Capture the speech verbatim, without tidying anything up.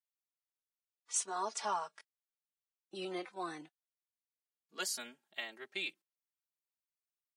Small talk. Unit one. Listen and repeat.